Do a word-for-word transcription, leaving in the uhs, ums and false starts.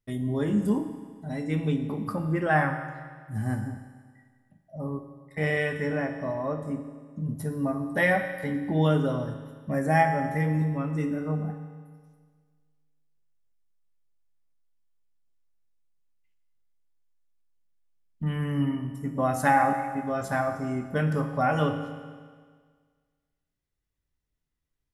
thầy muối giúp. Đấy, chứ mình cũng không biết làm. À, ok, thế là có thịt trứng mắm tép, canh cua rồi. Ngoài ra còn thêm những món gì nữa không ạ? Ừm, thịt bò xào, thịt bò xào thì quen thuộc quá rồi.